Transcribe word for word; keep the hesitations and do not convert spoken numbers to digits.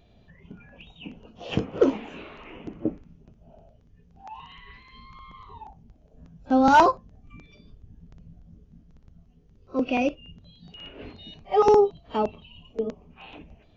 Hello? Okay. I will help you.